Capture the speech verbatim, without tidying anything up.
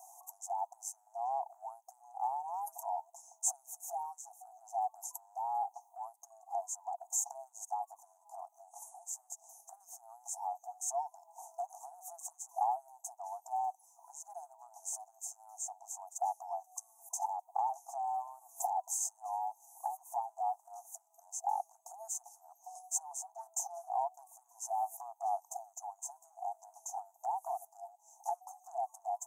Fingers app is not working on iPhone. So if you found your Fingers app is not working, has some extends, not completing current notifications, then here is how to resolve it. And the very first thing you are going to take a look at, we're just going to go to the settings here, so we'll select Apple I D, tap iCloud, tap Seal, and find out your Fingers application here. So we'll simply turn off the Fingers app for about ten to twenty seconds, and then turn it back on again, and quickly after that,